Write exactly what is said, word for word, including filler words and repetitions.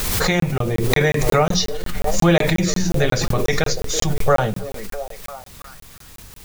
ejemplo de credit crunch fue la crisis de las hipotecas subprime.